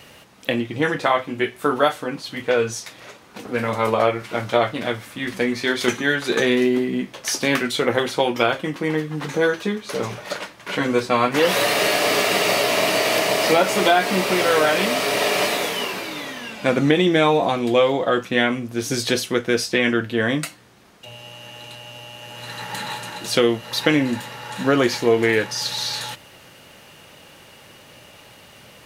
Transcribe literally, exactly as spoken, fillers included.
and you can hear me talking, but for reference, because they know how loud I'm talking, I have a few things here. So here's a standard sort of household vacuum cleaner you can compare it to. So turn this on here. So that's the vacuum cleaner running. Now the mini mill on low R P M, this is just with the standard gearing. So spinning really slowly, it's